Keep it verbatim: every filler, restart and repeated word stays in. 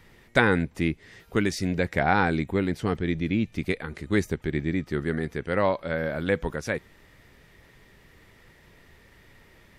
tanti, quelle sindacali, quelle insomma per i diritti, che anche queste per i diritti ovviamente, però eh, all'epoca sai